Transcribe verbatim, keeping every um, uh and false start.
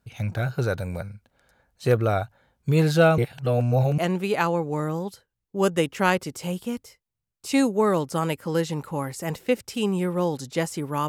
हेंथा होजादोंमोन, जेब्ला Mirza Mohammad envy our world? Would they try to take it? Two worlds on a collision course and fifteen-year-old Jesse Roberts